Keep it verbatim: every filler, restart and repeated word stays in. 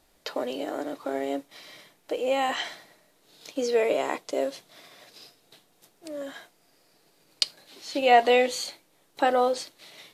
twenty gallon aquarium. But yeah, he's very active. Uh, so yeah, there's Puddles.